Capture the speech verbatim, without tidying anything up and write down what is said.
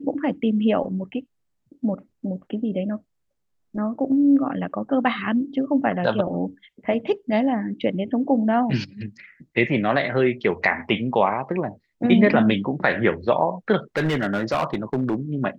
cũng phải tìm hiểu một cái một một cái gì đấy nó nó cũng gọi là có cơ bản, chứ không phải là Dạ vâng. kiểu thấy thích đấy là chuyển đến sống cùng đâu. Thế thì nó lại hơi kiểu cảm tính quá, tức là Ừ, ít nhất là ừ, mình cũng phải hiểu rõ, tức là tất nhiên là nói rõ thì nó không đúng, nhưng mà